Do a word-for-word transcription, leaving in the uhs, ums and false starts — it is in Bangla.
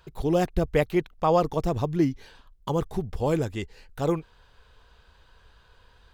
খোলা একটা প্যাকেট পাওয়ার কথা ভাবলেই আমার খুব ভয় লাগে, কারণ